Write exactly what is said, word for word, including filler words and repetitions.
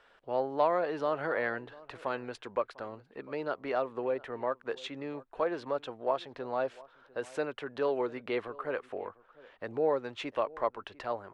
While Laura is on her errand to find Mister Buckstone, it may not be out of the way to remark that she knew quite as much of Washington life as Senator Dilworthy gave her credit for, and more than she thought proper to tell him.